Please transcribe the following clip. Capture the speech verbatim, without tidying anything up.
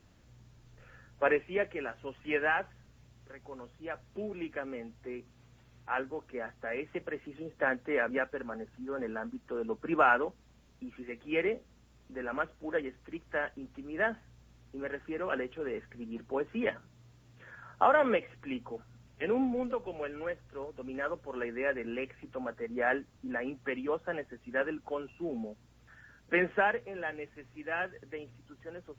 Parecía que la sociedad reconocía públicamente algo que hasta ese preciso instante había permanecido en el ámbito de lo privado y, si se quiere, de la más pura y estricta intimidad, y me refiero al hecho de escribir poesía. Ahora me explico. En un mundo como el nuestro, dominado por la idea del éxito material y la imperiosa necesidad del consumo, pensar en la necesidad de instituciones sociales